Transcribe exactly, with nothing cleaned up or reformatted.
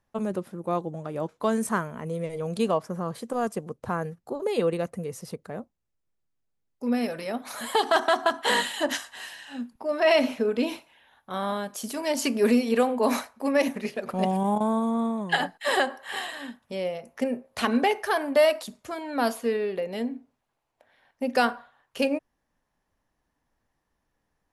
그럼에도 불구하고 뭔가 여건상 아니면 용기가 없어서 시도하지 못한 꿈의 요리 같은 게 있으실까요? 꿈의 요리요? 꿈의 요리? 아, 지중해식 요리 이런 거 꿈의 요리라고 해요. 어, 예, 근 담백한데 깊은 맛을 내는. 그러니까